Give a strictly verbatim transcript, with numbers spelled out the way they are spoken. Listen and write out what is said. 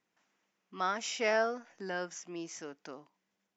Machelle loves Mee Soto